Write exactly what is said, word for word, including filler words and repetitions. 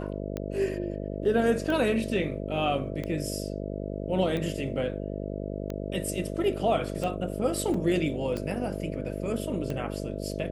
You know, it's kind of interesting um, because, well, not interesting, but it's it's pretty close because the first one really was. Now that I think of it, the first one was an absolute spectacle.